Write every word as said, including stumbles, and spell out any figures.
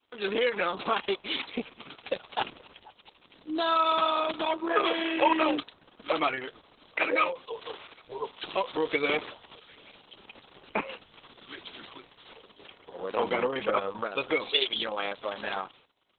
I'm just hearing them like. No, my ring. Oh no! I'm out of here. Gotta go. Oh, broke his ass. Oh, don't gotta ring. Let's go. Shaving your ass right now.